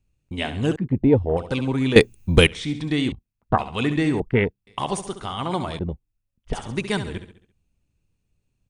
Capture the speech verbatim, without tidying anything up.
ഞങ്ങൾക്ക് കിട്ടിയ ഹോട്ടൽ മുറിയിലെ ബെഡ്ഷീറ്റിന്റെയും ടവലിന്റെയും ഒക്കെ അവസ്ഥ കാണണമായിരുന്നു. ഛർദ്ദിക്കാൻ വരും.